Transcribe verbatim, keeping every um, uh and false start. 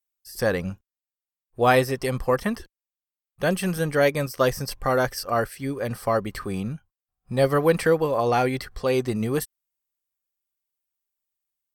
setting. Why is it important? Dungeons and Dragons licensed products are few and far between. Neverwinter will allow you to play the newest